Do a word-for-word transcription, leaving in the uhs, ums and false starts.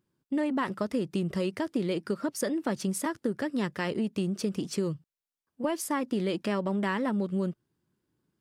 nơi bạn có thể tìm thấy các tỷ lệ cược hấp dẫn và chính xác từ các nhà cái uy tín trên thị trường. Website tỷ lệ kèo bóng đá là một nguồn